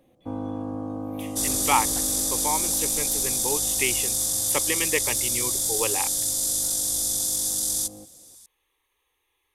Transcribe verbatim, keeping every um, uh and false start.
In fact, performance differences in both stations supplement their continued overlap.